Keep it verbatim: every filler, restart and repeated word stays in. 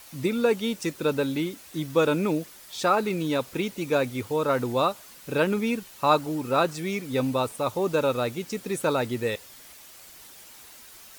ದಿಲ್ಲಗಿ ಚಿತ್ರದಲ್ಲಿ ಇಬ್ಬರನ್ನೂ ಶಾಲಿನಿಯ ಪ್ರೀತಿಗಾಗಿ ಹೋರಾಡುವ ರಣವೀರ್ ಹಾಗೂ ರಾಜ್ವೀರ್ ಎಂಬ ಸಹೋದರರಾಗಿ ಚಿತ್ರಿಸಲಾಗಿದೆ.